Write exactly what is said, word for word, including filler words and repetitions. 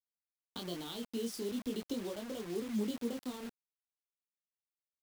அந்த நாய்க்கு சொறி பிடித்து உடம்புல ஒரு முடி கூட காணும்.